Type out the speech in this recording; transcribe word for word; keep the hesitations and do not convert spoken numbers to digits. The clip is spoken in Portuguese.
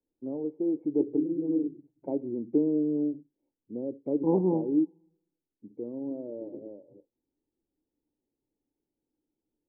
Não, você se deprime, cai desempenho, né? Pede para uhum. sair. Então, é,